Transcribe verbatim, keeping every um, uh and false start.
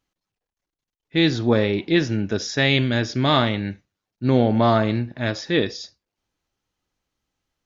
His way isn't the same as mine, nor mine as his.